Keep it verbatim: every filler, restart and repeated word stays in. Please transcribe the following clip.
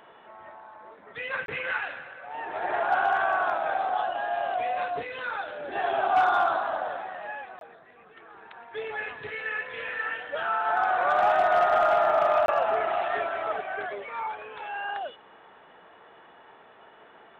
¡Viva Tigres! ¡Viva Tigres! ¡Viva Tigres!